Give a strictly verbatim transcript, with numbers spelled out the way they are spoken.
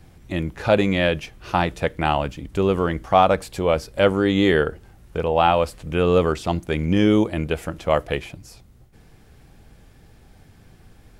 in cutting-edge high technology, delivering products to us every year that allow us to deliver something new and different to our patients.